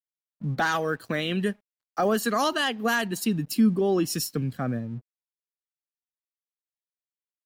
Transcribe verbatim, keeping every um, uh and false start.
Bauer claimed. I wasn't all that glad to see the two goalie system come in.